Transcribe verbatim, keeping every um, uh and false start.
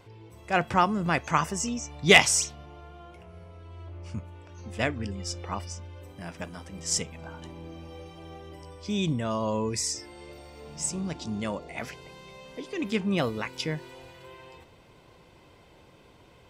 Got a problem with my prophecies? Yes! If that really is a prophecy, then I've got nothing to say about it. He knows. You seem like you know everything. Are you gonna give me a lecture?